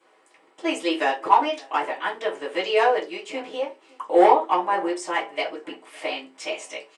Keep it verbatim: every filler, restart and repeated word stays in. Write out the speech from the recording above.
Please leave a comment either under the video on YouTube here or on my website. That would be fantastic.